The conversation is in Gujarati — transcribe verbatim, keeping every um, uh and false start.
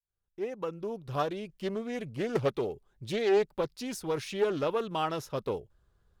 એ બંદૂકધારી કિમવીર ગિલ હતો, જે એક પચ્ચીસ વર્ષીય લવલ માણસ હતો.